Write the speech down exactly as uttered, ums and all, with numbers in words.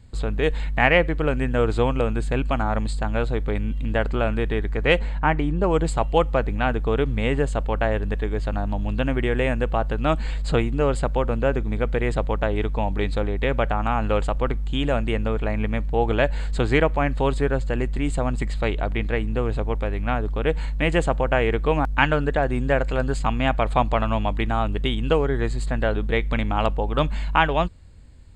வந்து நிறைய பீப்புள் வந்து இந்த ஒரு ஜோனில் வந்து செல் பண்ண ஆரம்பிச்சிட்டாங்க. ஸோ இப்போ இந்த இடத்துல வந்துட்டு இருக்குது. அண்ட் இந்த ஒரு சப்போர்ட் பார்த்திங்கன்னா அதுக்கு ஒரு மேஜர் சப்போர்ட்டாக இருந்துட்டு இருக்குது. ஸோ நம்ம முந்தின வீடியோலேயே வந்து பார்த்துருந்தோம். ஸோ இந்த ஒரு சப்போர்ட் வந்து அதுக்கு மிகப்பெரிய சப்போர்ட்டாக இருக்கும் அப்படின்னு சொல்லிட்டு. பட் ஆனால் அந்த ஒரு சப்போர்ட்டுக்கு கீழே வந்து எந்த ஒரு லைன்லையுமே போகலை. So zero point four zero தள்ளி த்ரீ செவன் சிக்ஸ் ஃபைவ் அப்படின்ற இந்த ஒரு சப்போர்ட் பார்த்திங்கன்னா அதுக்கு ஒரு மேஜர் சப்போர்ட்டாக இருக்கும். அண்ட் வந்துட்டு அது இந்த இடத்துல வந்து செம்மையாக பர்ஃபார்ம் பண்ணணும் அப்படின்னா வந்துட்டு இந்த ஒரு ரெசிஸ்டன்ட் அது பிரேக் பண்ணி மேலே போகணும். And one